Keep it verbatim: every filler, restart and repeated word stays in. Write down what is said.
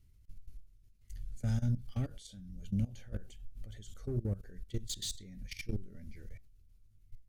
Van Aertsen was not hurt, but his co-worker did sustain a shoulder injury.